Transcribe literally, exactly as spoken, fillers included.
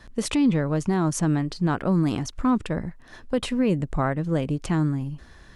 The stranger was now summoned not only as prompter, but to read the part of Lady Townley.